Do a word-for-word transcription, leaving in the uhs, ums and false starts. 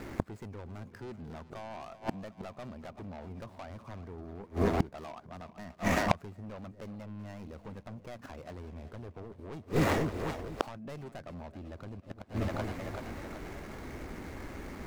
ฟิชซินโดรมมากขึ้นแล้วก็แล้วก็เหมือนกับคุณหมอวินก็คอยให้ความรู้อยู่ตลอดว่าแบบออฟฟิศซินโดรมมันเป็นยังไงหรือควรจะต้องแก้ไขอะไรยังไงก็เลยบอกว่าโอ้ยพอได้รู้จักกับหมอวินแล้วก็เลยแล้วก็เลย